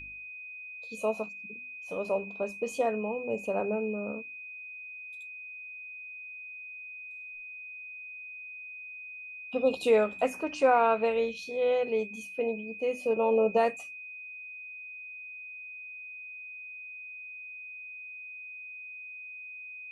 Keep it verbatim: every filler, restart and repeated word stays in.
qui sont sortis. Ils ne se ressemblent pas spécialement, mais c'est la même... Euh... préfecture. Est-ce que tu as vérifié les disponibilités selon nos dates?